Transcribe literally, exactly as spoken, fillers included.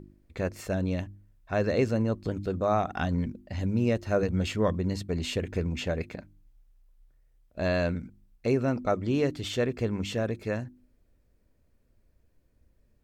الشركات الثانية. هذا أيضا يعطي انطباع عن أهمية هذا المشروع بالنسبة للشركة المشاركة. أيضا قابلية الشركة المشاركة